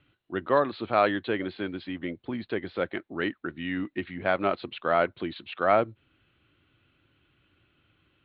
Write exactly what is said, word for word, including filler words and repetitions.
Regardless of how you're taking us in this evening, please take a second, rate, review. If you have not subscribed, please subscribe.